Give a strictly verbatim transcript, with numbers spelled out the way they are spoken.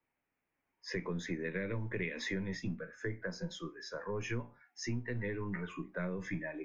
Se consideraron creaciones imperfectas en su desarrollo, sin tener un resultado final